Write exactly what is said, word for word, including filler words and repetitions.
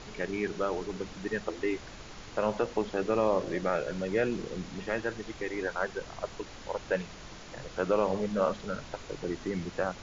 كارير بقى واظبط الدنيا. طب ليه؟ فانا قلت ادخل صيدله، يبقى المجال مش عايز ابني فيه كارير، انا عايز ادخل في حوارات تانيه. يعني صيدله هم ان اصلا افتح صيدليتين بتاع